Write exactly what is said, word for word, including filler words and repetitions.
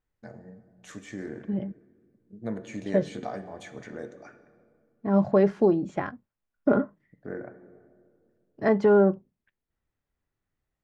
嗯，出去对，那么剧烈的去确实，打羽毛球之类的吧。然后恢复一下，对的。那就